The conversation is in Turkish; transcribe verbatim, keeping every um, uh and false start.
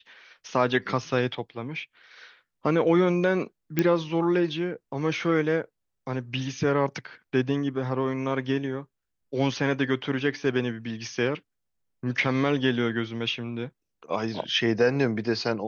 Sadece Hı hı. kasayı toplamış. Hani o yönden biraz zorlayıcı ama şöyle, hani bilgisayar artık dediğin gibi her oyunlar geliyor. on senede götürecekse beni bir bilgisayar mükemmel geliyor gözüme şimdi. Ay şeyden diyorum, bir de sen